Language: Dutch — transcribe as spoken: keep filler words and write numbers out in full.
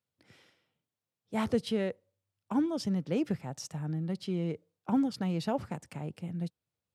ja, dat je anders in het leven gaat staan. En dat je anders naar jezelf gaat kijken. En dat